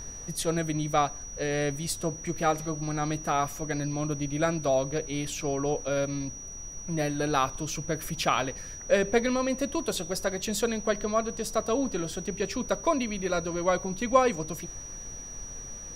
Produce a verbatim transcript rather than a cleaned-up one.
l'edizione veniva eh, visto più che altro come una metafora nel mondo di Dylan Dog e solo um, nel lato superficiale. Eh, per il momento è tutto. Se questa recensione in qualche modo ti è stata utile o se ti è piaciuta, condividila dove vuoi con chi vuoi. Voto finale.